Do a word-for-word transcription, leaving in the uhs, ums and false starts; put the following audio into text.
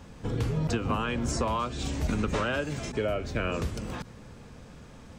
divine sauce and the bread, get out of town.